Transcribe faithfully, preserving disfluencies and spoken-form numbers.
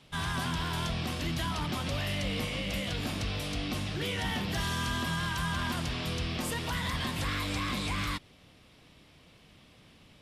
Gritaba Manuel, libertad, se puede vencer, yeah, yeah.